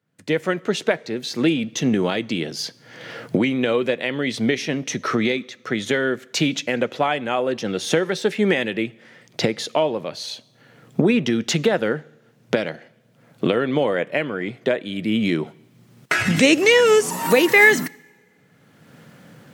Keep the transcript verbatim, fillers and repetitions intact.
Different perspectives lead to new ideas. We know that Emory's mission to create, preserve, teach, and apply knowledge in the service of humanity takes all of us. We do together better. Learn more at emory dot e d u. Big news! Wayfarers